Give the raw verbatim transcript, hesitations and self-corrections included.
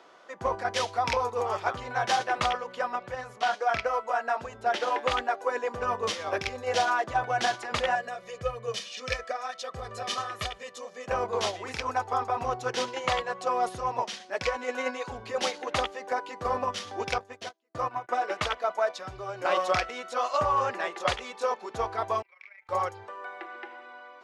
Ipo kageuka mbogo, hakina dada mnaolukia mapenzi bado adogo, anamuita dogo na kweli mdogo, lakini la ajabu anatembea na vigogo. Shule kaacha kwa tamaa za vitu vidogo, wizi unapamba moto, dunia inatoa somo. Na jani lini ukimwi utafika kikomo, utafika kikomo pale utakapoacha ngono. Naitwa Dito, oh, naitwa Dito kutoka Bongo Record.